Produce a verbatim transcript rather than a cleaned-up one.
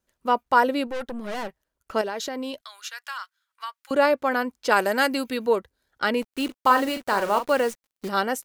वा पालवी बोट म्हळ्यार खलाश्यांनी अंशतः वा पुरायपणान चालना दिवपी बोट आनी ती पालवी तारवापरस ल्हान आसता.